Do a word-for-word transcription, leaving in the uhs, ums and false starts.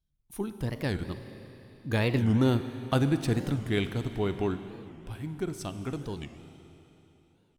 Full തിരക്കായിരുന്നു. ഗൈഡിൽ നിന്ന് അതിൻ്റെ ചരിത്രം കേൾക്കാതെ പോയപ്പോൾ ഭയങ്കര സങ്കടം തോന്നി.